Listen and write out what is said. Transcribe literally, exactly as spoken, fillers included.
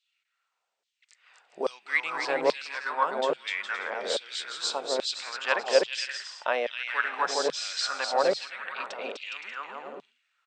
Well, greetings and welcome everyone to another episode of Sunrise Apologetics. I am recording this Sunday morning, eight a m